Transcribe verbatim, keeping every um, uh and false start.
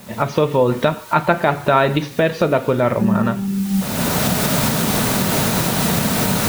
a sua volta, attaccata e dispersa da quella romana.